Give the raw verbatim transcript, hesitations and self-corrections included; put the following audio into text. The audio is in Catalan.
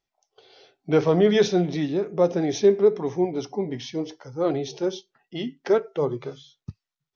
De família senzilla, va tenir sempre profundes conviccions catalanistes i catòliques.